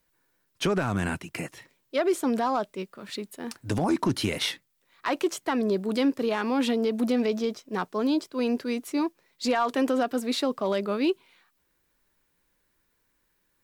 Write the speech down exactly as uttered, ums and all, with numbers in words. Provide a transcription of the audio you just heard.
Čo dáme na tiket? Ja by som dala tie Košice. Dvojku tiež. Aj keď tam nebudem priamo, že nebudem vedieť naplniť tú intuíciu. Žiaľ, tento zápas vyšiel kolegovi.